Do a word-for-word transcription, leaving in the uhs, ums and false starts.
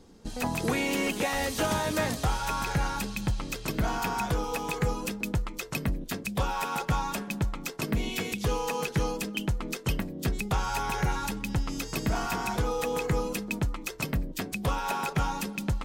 Weekend enjoyment. Para, Karoro, Baba, mi Jojo. Para, Karoro, Baba.